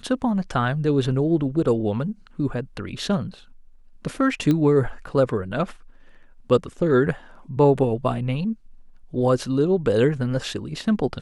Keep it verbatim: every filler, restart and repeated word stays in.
Once upon a time there was an old widow woman who had three sons. The first two were clever enough, but the third, Bobo by name, was little better than a silly simpleton.